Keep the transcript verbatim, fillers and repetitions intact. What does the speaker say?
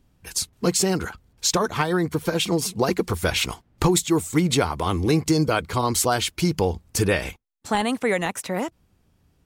It's like Sandra. Start hiring professionals like a professional. Post your free job on linkedin dot com slash people today. Planning for your next trip?